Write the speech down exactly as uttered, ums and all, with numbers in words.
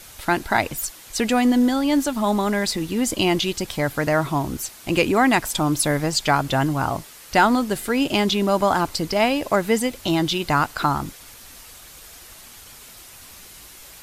upfront price. So join the millions of homeowners who use Angie to care for their homes and get your next home service job done well. Download the free Angie mobile app today or visit Angie dot com.